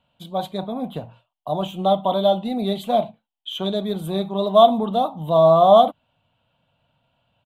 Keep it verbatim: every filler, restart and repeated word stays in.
Başka yapamam ki. Ama şunlar paralel değil mi gençler? Şöyle bir Z kuralı var mı burada? Var.